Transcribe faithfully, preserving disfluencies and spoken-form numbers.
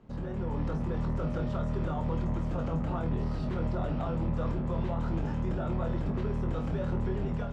Und das Netz ist dann sein Scheißgelaber, du bist verdammt peinlich. Ich könnte ein Album darüber machen, wie langweilig du bist, und das wäre weniger